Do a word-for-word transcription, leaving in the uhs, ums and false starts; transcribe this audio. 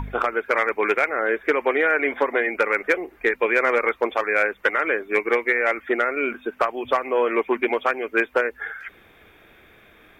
dejar descargar republicana. Es que lo ponía en el informe de intervención, que podían haber responsabilidades penales. Yo creo que al final se está abusando en los últimos años de este